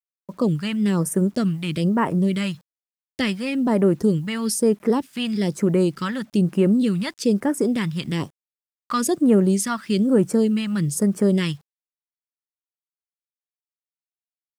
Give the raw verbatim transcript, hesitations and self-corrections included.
Có cổng game nào xứng tầm để đánh bại nơi đây? Tải game bài đổi thưởng bê o xê Club Win là chủ đề có lượt tìm kiếm nhiều nhất trên các diễn đàn hiện đại. Có rất nhiều lý do khiến người chơi mê mẩn sân chơi này.